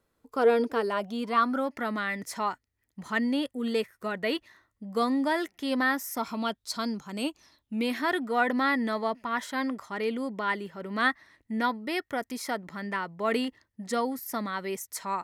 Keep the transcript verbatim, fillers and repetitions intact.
उपकरणका लागि राम्रो प्रमाण छ भन्ने उल्लेख गर्दै गङ्गल केमा सहमत छन् भने मेहरगढमा नवपाषाण घरेलु बालीहरूमा नब्बे प्रतिशतभन्दा बढी जौ समावेश छ।